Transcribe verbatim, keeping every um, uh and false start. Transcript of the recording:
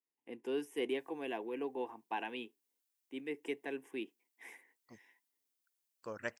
Entonces sería como el abuelo Gohan para mí. Dime qué tal fui. Correcto.